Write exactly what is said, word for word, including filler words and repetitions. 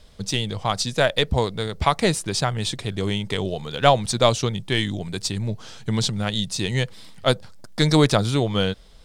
建议的话，其实在 Apple 那个 Podcast 的下面是可以留言给我们的，让我们知道说你对于我们的节目有没有什么样的意见。因为呃，跟各位讲，就是我们